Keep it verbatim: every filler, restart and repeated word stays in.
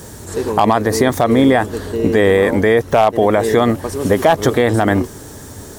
a más de cien familias de, de esta población de Cacho, que es lamentable.